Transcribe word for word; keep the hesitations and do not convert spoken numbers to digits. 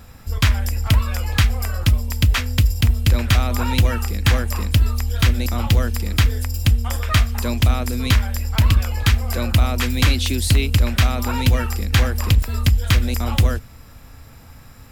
Don't bother me, working, working. For me, I'm working. Don't bother me. Don't bother me, can't you see? Don't bother me, working, working. For me, I'm working.